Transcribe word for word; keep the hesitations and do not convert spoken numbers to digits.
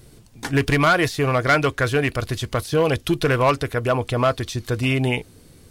le primarie siano una grande occasione di partecipazione tutte le volte che abbiamo chiamato i cittadini